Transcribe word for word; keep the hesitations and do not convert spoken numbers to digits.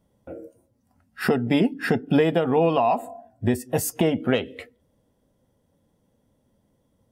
should be, should play the role of this escape rate.